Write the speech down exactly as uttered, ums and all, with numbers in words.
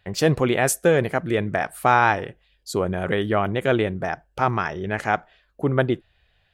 อย่างเช่นโพลีเอสเตอร์นะครับเรียนแบบฝ้ายส่วนเรยอนเนี่ยก็เรียนแบบผ้าไหมนะครับคุณบัณฑิต